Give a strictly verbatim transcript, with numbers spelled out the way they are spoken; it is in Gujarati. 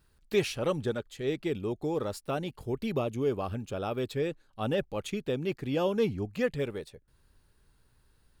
તે શરમજનક છે કે લોકો રસ્તાની ખોટી બાજુએ વાહન ચલાવે છે અને પછી તેમની ક્રિયાઓને યોગ્ય ઠેરવે છે.